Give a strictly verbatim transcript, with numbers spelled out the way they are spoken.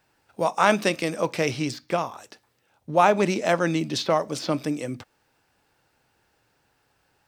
Well, I'm thinking, okay, he's God. Why would he ever need to start with something imperfect?